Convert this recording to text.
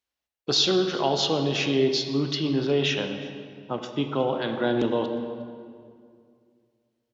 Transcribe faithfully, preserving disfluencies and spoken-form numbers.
The surge also initiates luteinization of thecal and granulose.